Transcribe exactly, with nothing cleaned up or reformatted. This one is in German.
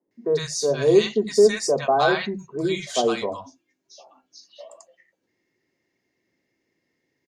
des Verhältnisses der beiden Briefschreiber.